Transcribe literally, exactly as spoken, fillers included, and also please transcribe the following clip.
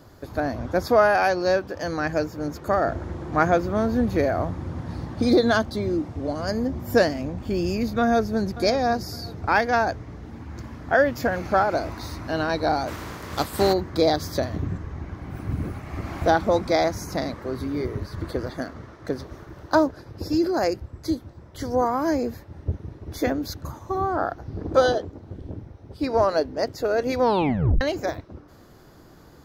Thing. That's why I lived in my husband's car. My husband was in jail. He did not do one thing. He used my husband's gas. I got, I returned products and I got a full gas tank. That whole gas tank was used because of him. Because, oh, he liked to drive Jim's car. But he won't admit to it. He won't do anything.